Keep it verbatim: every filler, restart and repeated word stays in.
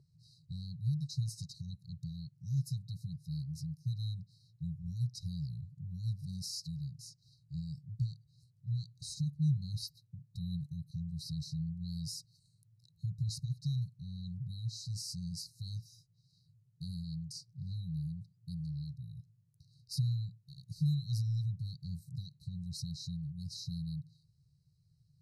And we had the chance to talk about lots of different things, including, you know, why Taylor, why these students. Uh, but what struck me most during our conversation was her perspective on where she sees faith and learning in the library. So uh, here is a little bit of that conversation with Shannon.